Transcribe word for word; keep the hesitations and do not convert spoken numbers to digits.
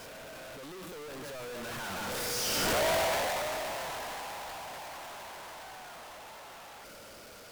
The Lutherans are in the house.